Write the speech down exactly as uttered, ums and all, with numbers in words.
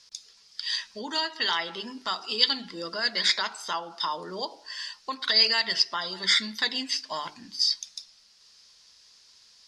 Rudolf Leiding war Ehrenbürger der Stadt São Paulo und Träger des Bayerischen Verdienstordens.